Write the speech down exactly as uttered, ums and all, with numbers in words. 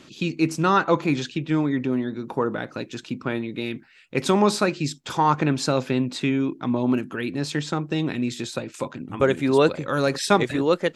he it's not okay, just keep doing what you're doing, you're a good quarterback, like just keep playing your game. It's almost like he's talking himself into a moment of greatness or something, and he's just like fucking I'm but if you look play. or like something if you look at